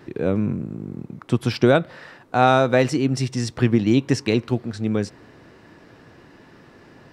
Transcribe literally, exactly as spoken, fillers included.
ähm, zu zerstören, äh, weil sie eben sich dieses Privileg des Gelddruckens niemals